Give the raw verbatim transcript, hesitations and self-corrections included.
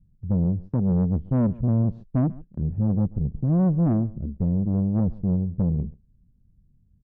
Then, suddenly, the huge man stooped and held up in plain view a dangling wrestling dummy.